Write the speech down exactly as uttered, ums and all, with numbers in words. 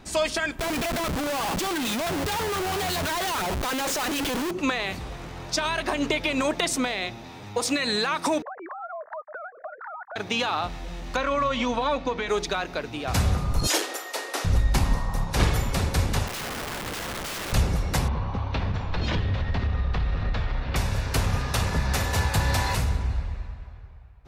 शोषण तंत्र का कुआं जो लॉकडाउन उन्होंने लगाया तानाशाही के रूप में, चार घंटे के नोटिस में उसने लाखों कर दिया, करोड़ों युवाओं को बेरोजगार कर दिया।